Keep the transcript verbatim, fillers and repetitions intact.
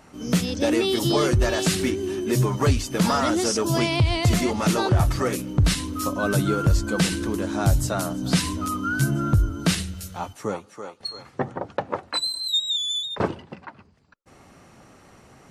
That every word that I speak liberates the minds of the weak. To you, my Lord, I pray. For all of you that's going through the hard times, I pray.